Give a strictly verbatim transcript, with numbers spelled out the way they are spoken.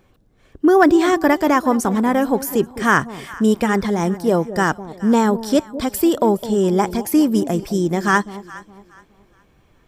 เมื่อวันที่ห้ากรกฎาคมสองพันห้าร้อยหกสิบค่ะมีการแถลงเกี่ยวกับแนวคิดแท็กซี่โอเคและแท็กซี่ วี ไอ พี นะคะ